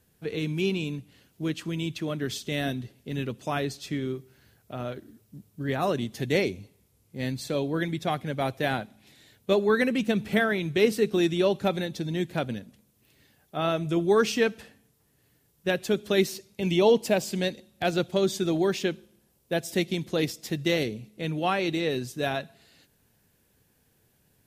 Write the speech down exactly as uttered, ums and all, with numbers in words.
a meaning which we need to understand, and it applies to uh, reality today. And so we're going to be talking about that. But we're going to be comparing basically the Old Covenant to the New Covenant. Um, the worship that took place in the Old Testament as opposed to the worship that's taking place today, and why it is that